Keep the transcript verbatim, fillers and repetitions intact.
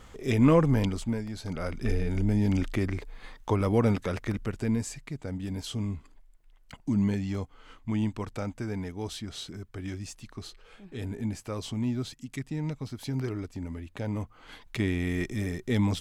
enorme en los medios, en, la, en el medio en el que él colabora, en el al que él pertenece, que también es un un medio muy importante de negocios eh, periodísticos en, en Estados Unidos, y que tiene una concepción de lo latinoamericano que eh, hemos